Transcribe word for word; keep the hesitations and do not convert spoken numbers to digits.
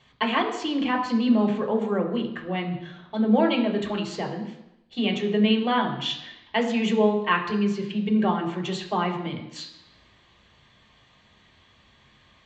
I hadn't seen Captain Nemo for over a week when, on the morning of the twenty-seventh, he entered the main lounge, as usual, acting as if he'd been gone for just five minutes.